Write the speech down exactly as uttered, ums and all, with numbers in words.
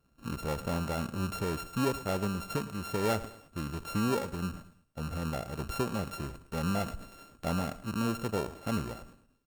I første omgang udtages fireogtredive mistænkelige sager, hvilke tyve af dem omhandler adoptioner til Danmark. Rammer i den næste år har mere.